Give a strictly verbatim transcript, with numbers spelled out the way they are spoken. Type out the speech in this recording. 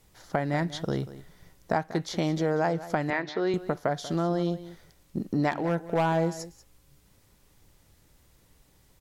financially. That could change your life financially, professionally, network-wise.